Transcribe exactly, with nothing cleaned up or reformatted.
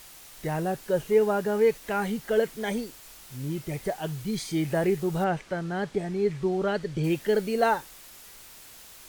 त्याला कसे वागावे काही कळत नाही. मी त्याच्या अगदी शेजारीत उभा असताना त्याने जोरात ढेकर दिला.